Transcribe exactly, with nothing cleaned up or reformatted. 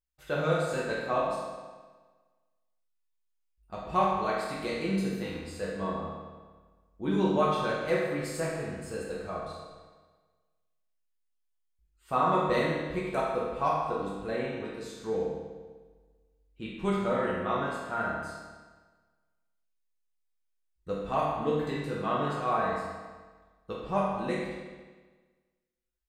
After her, said the cubs. A pup likes to get into things, said Mama. We will watch her every second, says the cubs. Farmer Ben picked up the pup that was playing with the straw. He put her in Mama's hands. The pup looked into Mama's eyes. The pup licked